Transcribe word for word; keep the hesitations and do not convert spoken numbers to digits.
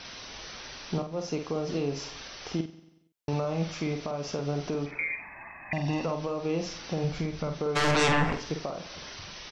Number sequence is T nine three five seven two and date of birth is twenty-three February nineteen sixty-five.